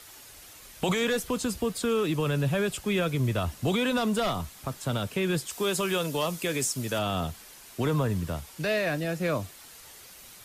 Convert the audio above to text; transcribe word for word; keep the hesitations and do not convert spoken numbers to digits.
목요일의 스포츠 스포츠, 이번에는 해외 축구 이야기입니다. 목요일의 남자 박찬아 케이비에스 축구 해설위원과 함께하겠습니다. 오랜만입니다. 네, 안녕하세요.